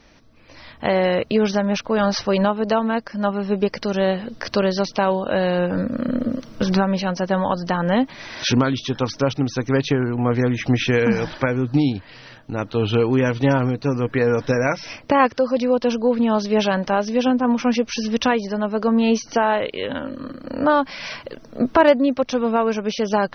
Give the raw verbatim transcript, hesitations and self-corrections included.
Już zamieszkują swój nowy domek, nowy wybieg, który, który został już dwa miesiące temu oddany. Trzymaliście to w strasznym sekrecie, umawialiśmy się od paru dni na to, że ujawniamy to dopiero teraz? Tak, to chodziło też głównie o zwierzęta. Zwierzęta muszą się przyzwyczaić do nowego miejsca. No, parę dni potrzebowały, żeby się